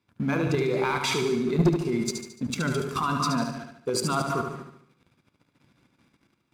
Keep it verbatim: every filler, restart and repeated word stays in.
metadata actually indicates in terms of content that's not per